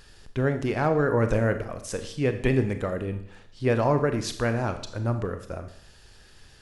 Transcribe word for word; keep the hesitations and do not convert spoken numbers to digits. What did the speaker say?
During the hour or thereabouts that he had been in the garden, he had already spread out a number of them.